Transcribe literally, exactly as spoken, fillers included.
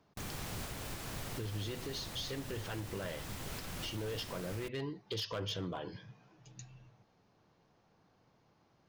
Les visites sempre fan plaer; si no és quan arriben, és quan se'n van.